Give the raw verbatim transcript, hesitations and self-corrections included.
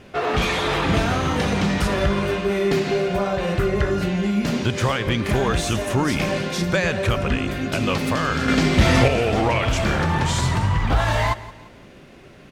The driving force of Free, Bad Company, and The Firm. Paul Rogers.